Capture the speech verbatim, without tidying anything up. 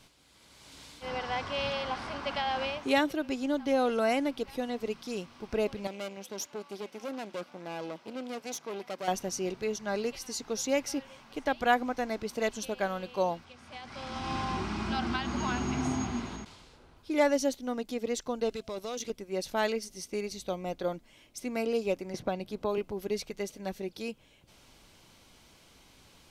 Οι άνθρωποι γίνονται ολοένα και πιο νευρικοί που πρέπει να μένουν στο σπίτι γιατί δεν αντέχουν άλλο. Είναι μια δύσκολη κατάσταση. Ελπίζουν να λήξει στις είκοσι έξι και τα πράγματα να επιστρέψουν στο κανονικό. Χιλιάδες αστυνομικοί βρίσκονται επίποδος για τη διασφάλιση της στήρησης των μέτρων. Στη Μελίγια, την ισπανική πόλη που βρίσκεται στην Αφρική,